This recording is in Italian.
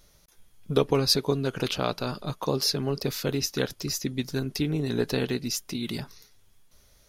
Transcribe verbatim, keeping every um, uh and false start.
Dopo la seconda crociata accolse molti affaristi e artisti bizantini nelle terre di Stiria.